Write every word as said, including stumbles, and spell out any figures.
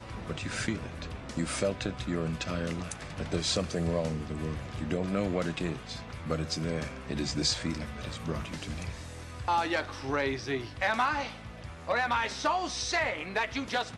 But you feel it. You felt it your entire life, that there's something wrong with the world. You don't know what it is, but it's there. It is this feeling that has brought you to me. Are you crazy? Am I? Or am I so sane that you just